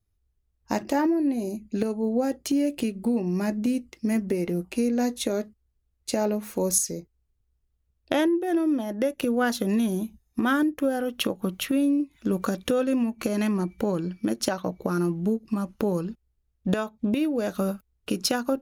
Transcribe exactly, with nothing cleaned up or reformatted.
Atamo ni lobowa tye ki gum madit me bedo ki lacot calo fosil. En bene omedde ki waco ni man twero cuko cwiny lukatoli mukene mapol me cako kwano buk mapol dok biweko kicako